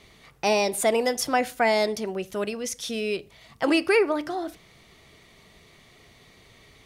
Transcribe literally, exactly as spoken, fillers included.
and sending them to my friend, and we thought he was cute. And we agreed. We're like, oh,